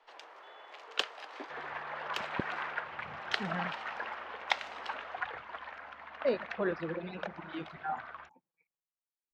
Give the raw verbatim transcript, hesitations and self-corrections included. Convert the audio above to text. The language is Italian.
Mhm. E quello sicuramente ti aiuterà.